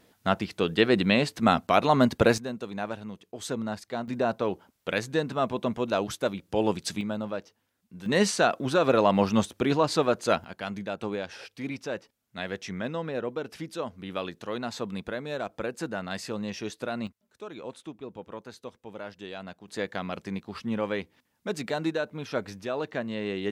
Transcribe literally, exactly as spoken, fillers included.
Na týchto deväť miest má parlament prezidentovi navrhnúť osemnásť kandidátov. Prezident má potom podľa ústavy polovicu vymenovať. Dnes sa uzavrela možnosť prihlasovať sa a kandidátov je až štyridsať. Najväčším menom je Robert Fico, bývalý trojnásobný premiér a predseda najsilnejšej strany, ktorý odstúpil po protestoch po vražde Jána Kuciaka a Martiny Kušnírovej. Medzi kandidátmi však zďaleka nie je